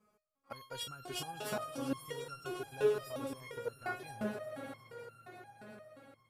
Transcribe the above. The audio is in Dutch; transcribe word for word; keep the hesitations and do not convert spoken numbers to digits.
Als je mij persoonlijk vraagt, dan vind ik dat ook het leuke van het werken bij K V N.